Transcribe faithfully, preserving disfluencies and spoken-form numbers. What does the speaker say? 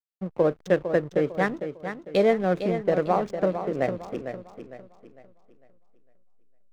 Un cotxe tantejant eren els intervals del silenci.